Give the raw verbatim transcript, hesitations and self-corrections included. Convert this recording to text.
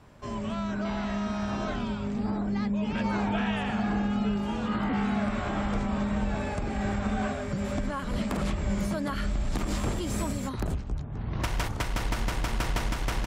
Varl, Sona, ils sont vivants.